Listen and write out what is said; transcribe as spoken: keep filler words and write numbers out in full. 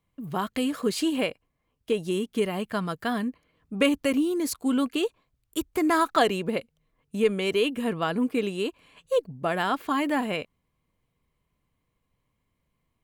واقعی خوشی ہے کہ یہ کرایے کا مکان بہترین اسکولوں کے اتنا قریب ہے۔ یہ میرے گھر والوں کے لیے ایک بڑا فائدہ ہے۔